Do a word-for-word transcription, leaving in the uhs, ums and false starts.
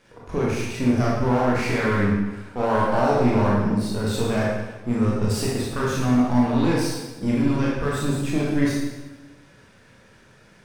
push to have broader sharing or all the articles uh, so that, you know, the sickest person on, on the list, even though that person is two or three